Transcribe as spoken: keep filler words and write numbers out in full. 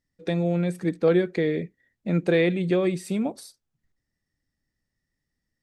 Tengo un escritorio que entre él y yo hicimos.